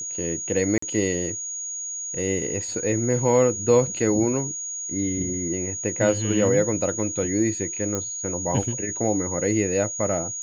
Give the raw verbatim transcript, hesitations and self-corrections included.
que créeme que eh, es, es mejor dos que uno y en este caso ya voy a Ujú, contar con tu ayuda y sé que nos, se nos van a ujú. ocurrir como mejores ideas para